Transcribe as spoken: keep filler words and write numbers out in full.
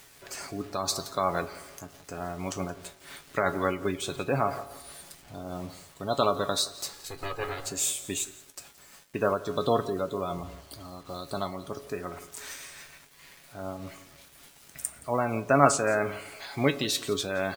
uut aastat ka veel, et ma usun, et praegu veel võib seda teha. Kui nädala pärast seda teha, siis vist pidevat juba tordiga tulema, aga täna mul torti ei ole. Olen tänase mõtiskluse